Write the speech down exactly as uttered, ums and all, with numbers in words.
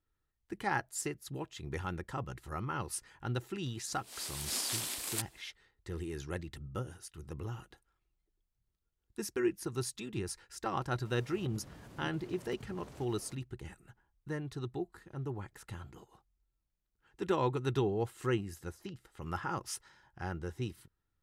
The cat sits watching behind the cupboard for a mouse, and the flea sucks on sweet flesh till he is ready to burst with the blood. The spirits of the studious start out of their dreams, and if they cannot fall asleep again, then to the book and the wax candle. The dog at the door frays the thief from the house, and the thief